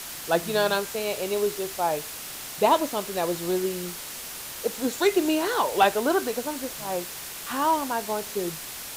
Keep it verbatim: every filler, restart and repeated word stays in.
Like, you know what I'm saying? And it was just like, that was something that was really, it was freaking me out, like a little bit, because I'm just like, how am I going to